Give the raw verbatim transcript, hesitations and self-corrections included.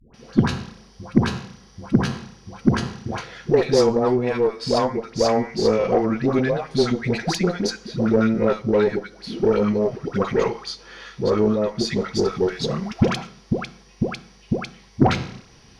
Okay, so now we have a sound that sounds uh, already good enough, so we can sequence it and then uh, play a bit uh, more with the controls. So we'll now sequence the bass one.